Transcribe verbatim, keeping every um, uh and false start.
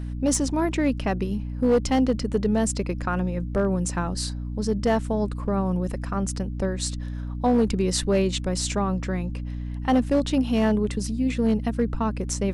Missus Marjorie Kebby, who attended to the domestic economy of Berwin's house, was a deaf old crone with a constant thirst, only to be assuaged by strong drink, and a filching hand which was usually in every pocket save